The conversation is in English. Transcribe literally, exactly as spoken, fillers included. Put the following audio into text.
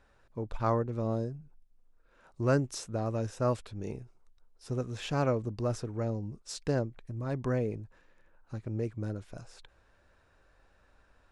O power divine, lend'st thou thyself to me, so that the shadow of the blessed realm stamped in my brain I can make manifest.